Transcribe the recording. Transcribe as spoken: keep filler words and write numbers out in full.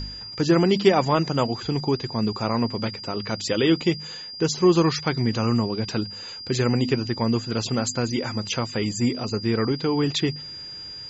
په جرمني کې افغان پناه تکواندوکارانو په بیک تال کپ سیالیو کې د سرو زرو شپږ میډالونه وګټل. په جرمني کې د تکواندو فدراسیون استازي احمد شاه فیضي ازادي راډیو ته وویل چې